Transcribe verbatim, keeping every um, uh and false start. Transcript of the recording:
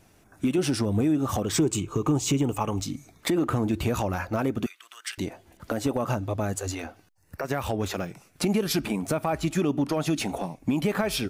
也就是说，没有一个好的设计和更先进的发动机，这个坑就填好了，哪里不对多多指点。感谢观看，拜拜，再见。大家好，我小雷。今天的视频在发起俱乐部装修情况，明天开始